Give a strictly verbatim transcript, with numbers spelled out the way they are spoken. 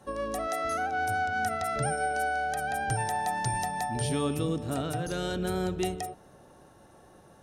জলধারা নাবে